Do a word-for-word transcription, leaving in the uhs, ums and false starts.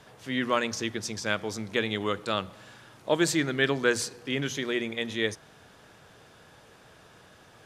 for you running sequencing samples and getting your work done. Obviously in the middle there's the industry-leading N G S